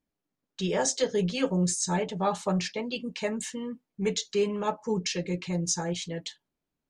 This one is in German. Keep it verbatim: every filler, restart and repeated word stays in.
Die erste Regierungszeit war von ständigen Kämpfen mit den Mapuche gekennzeichnet.